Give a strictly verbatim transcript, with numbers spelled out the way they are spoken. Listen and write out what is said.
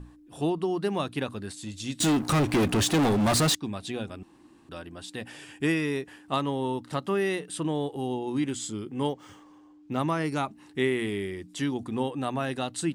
報道でも明らかですし、事実関係としてもまさしく間違いがありまして、えー、あのたとえそのウイルスの名前が、えー、中国の名前がつい